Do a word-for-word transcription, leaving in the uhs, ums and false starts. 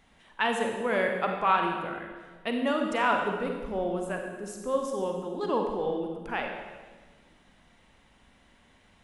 as it were, a bodyguard, and no doubt the big pole was at the disposal of the little pole with the pipe.